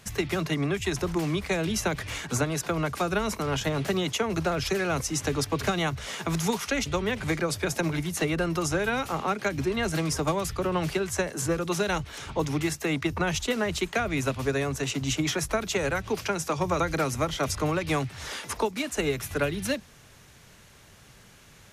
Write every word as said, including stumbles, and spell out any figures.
W dwudziestej piątej minucie zdobył Mikael Isak. Za niespełna kwadrans na naszej antenie ciąg dalszej relacji z tego spotkania. W dwóch wcześniej Domiak wygrał z Piastem Gliwice jeden do zera, a Arka Gdynia zremisowała z Koroną Kielce zero do zera. O dwudziestej piętnaście najciekawiej zapowiadające się dzisiejsze starcie Raków Częstochowa zagra z warszawską Legią. W kobiecej Ekstralidze